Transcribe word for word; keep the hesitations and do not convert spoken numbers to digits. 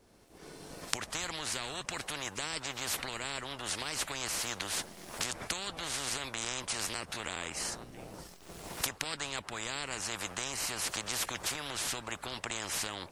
por termos a oportunidade de explorar um dos mais conhecidos de todos os ambientes naturais, que podem apoiar as evidências que discutimos sobre compreensão